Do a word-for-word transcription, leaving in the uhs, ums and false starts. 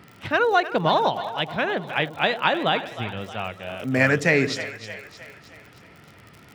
kind of like them all. I kind of, I, I, I liked Xenosaga. Man of taste.